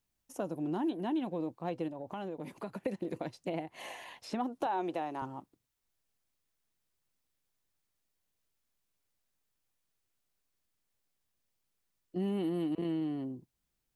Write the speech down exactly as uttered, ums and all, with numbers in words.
スターとかも何、何のことを書いてるのか分からないとこよく書かれたりとかして、しまったみたいな。うんうんうん。